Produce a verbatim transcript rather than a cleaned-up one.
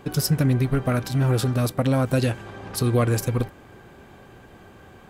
de tu asentamiento y prepara a tus mejores soldados para la batalla. Estos guardias te protegen.